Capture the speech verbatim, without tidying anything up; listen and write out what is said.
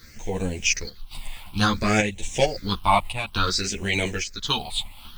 quarter inch tool. Now by default what Bobcat does is it renumbers the tools.